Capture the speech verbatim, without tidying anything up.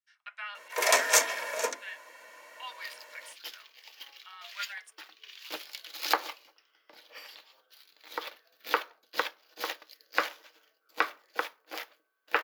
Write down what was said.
about that always affects the film. Uh, whether it's